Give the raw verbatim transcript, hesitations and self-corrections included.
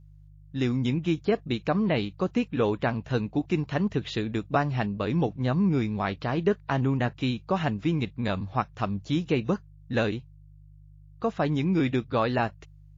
Liệu những ghi chép bị cấm này có tiết lộ rằng thần của Kinh Thánh thực sự được ban hành bởi một nhóm người ngoài trái đất Anunnaki có hành vi nghịch ngợm hoặc thậm chí gây bất lợi? Có phải những người được gọi là